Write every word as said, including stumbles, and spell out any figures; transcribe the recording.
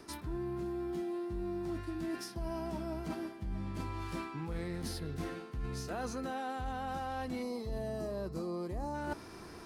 спутница. Мысль, сознание дуря.